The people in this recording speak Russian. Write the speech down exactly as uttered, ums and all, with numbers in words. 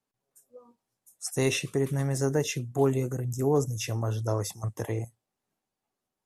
Стоящие перед нами задачи более грандиозны, чем ожидалось в Монтеррее.